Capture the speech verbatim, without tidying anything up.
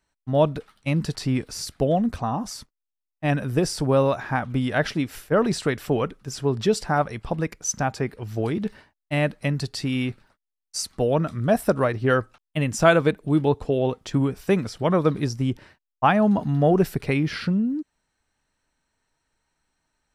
mod entity spawn class. And this will ha be actually fairly straightforward. This will just have a public static void add entity spawn method right here. And inside of it, we will call two things. One of them is the biome modification